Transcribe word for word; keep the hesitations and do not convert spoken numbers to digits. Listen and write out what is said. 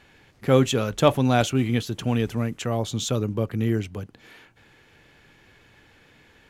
Coach, a uh, tough one last week against the twentieth ranked Charleston Southern Buccaneers, but